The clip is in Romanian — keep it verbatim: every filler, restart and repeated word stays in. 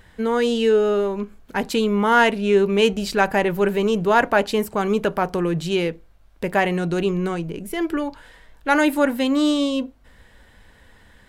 Noi, acei mari medici la care vor veni doar pacienți cu o anumită patologie pe care ne-o dorim noi, de exemplu, la noi vor veni